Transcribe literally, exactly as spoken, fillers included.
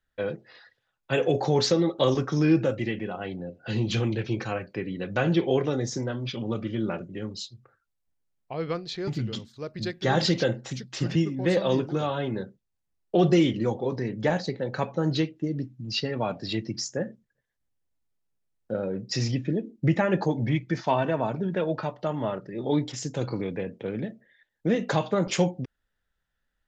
Evet. Hani o korsanın alıklığı da birebir aynı. Hani John Depp'in karakteriyle. Bence oradan esinlenmiş olabilirler, biliyor musun? Abi ben şey Çünkü hatırlıyorum. ge- Flappy Jack böyle küçük gerçekten ti- küçük çocuk bir tipi ve korsan değil değil alıklığı mi? aynı. O değil, yok o değil. Gerçekten Kaptan Jack diye bir şey vardı Jetix'te. Ee, çizgi film. Bir tane ko- büyük bir fare vardı, bir de o kaptan vardı. O ikisi takılıyordu hep böyle. Ve kaptan çok